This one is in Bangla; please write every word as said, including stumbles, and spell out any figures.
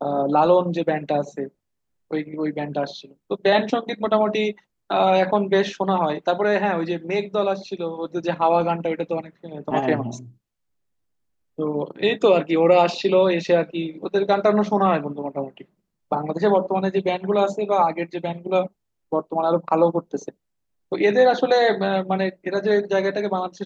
আহ লালন যে ব্যান্ডটা আছে, ওই ওই ব্যান্ডটা আসছিল, তো ব্যান্ড সঙ্গীত মোটামুটি আহ, এখন বেশ শোনা হয়। তারপরে হ্যাঁ, ওই যে মেঘদল আসছিল, ওদের যে হাওয়া গানটা, ওইটা তো অনেক আহ, তোমার হ্যাঁ ফেমাস। হ্যাঁ। তো এই তো আর কি, ওরা আসছিল, এসে আর কি ওদের গানটা আমরা শোনা হয় বন্ধু মোটামুটি। বাংলাদেশে বর্তমানে যে ব্যান্ড গুলো আছে বা আগের যে ব্যান্ড গুলো বর্তমানে আরো ভালো করতেছে, তো এদের আসলে আহ, মানে এরা যে জায়গাটাকে বাংলাদেশে